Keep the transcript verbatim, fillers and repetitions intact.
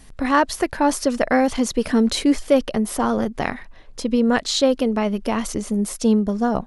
Perhaps the crust of the earth has become too thick and solid there to be much shaken by the gases and steam below.